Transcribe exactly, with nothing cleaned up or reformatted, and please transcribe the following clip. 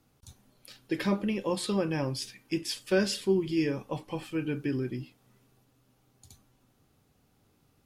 The company also announced its first full year of profitability.